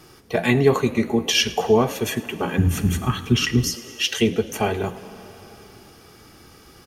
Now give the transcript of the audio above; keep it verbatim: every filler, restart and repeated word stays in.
Der einjochige gotische Chor verfügt über einen Fünfachtelschluss, Strebepfeiler.